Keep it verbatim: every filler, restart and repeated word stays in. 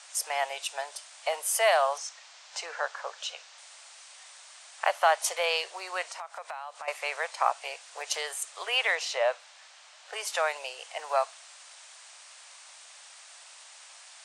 management, and sales to her coaching. I thought today we would talk about my favorite topic, which is leadership. Please join me in welcoming